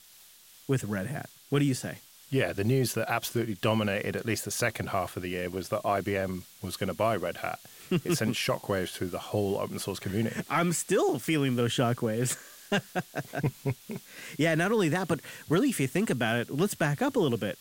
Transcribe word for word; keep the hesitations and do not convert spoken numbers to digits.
with Red Hat. What do you say? Yeah, the news that absolutely dominated at least the second half of the year was that I B M was going to buy Red Hat. It sent shockwaves through the whole open source community. I'm still feeling those shockwaves. Yeah, not only that, but really, if you think about it, let's back up a little bit.